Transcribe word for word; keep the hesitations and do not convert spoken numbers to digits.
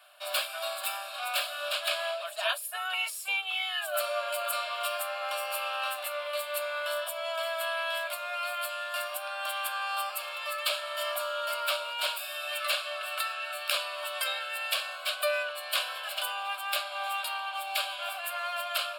or just the missing you.